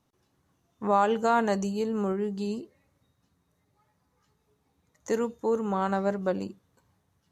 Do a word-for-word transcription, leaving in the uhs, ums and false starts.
Volga நதியில் முழுகி திருப்பூர் மாணவர் பலி